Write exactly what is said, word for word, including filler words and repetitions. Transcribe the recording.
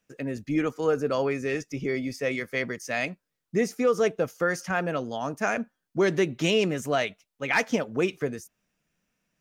and as beautiful as it always is to hear you say your favorite saying, this feels like the first time in a long time where the game is like, like, I can't wait for this.